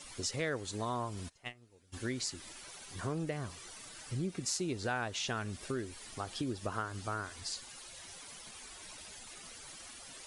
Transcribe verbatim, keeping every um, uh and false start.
His hair was long and tangled and greasy and hung down, and you could see his eyes shining through like he was behind vines.